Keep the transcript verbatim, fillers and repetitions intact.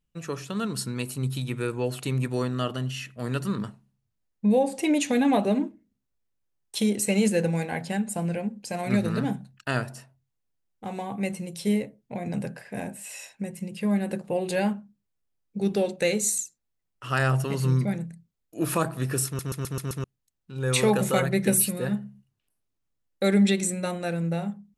Hiç hoşlanır mısın? Metin iki gibi, Wolf Team gibi oyunlardan hiç oynadın mı? Wolf Team hiç oynamadım ki seni izledim oynarken sanırım. Sen Hı oynuyordun değil hı. mi? Evet. Ama Metin iki oynadık. Evet. Metin iki oynadık bolca. Good old days. Metin iki Hayatımızın oynadık. ufak bir kısmı level Çok ufak kasarak bir geçti. kısmı. Örümcek zindanlarında.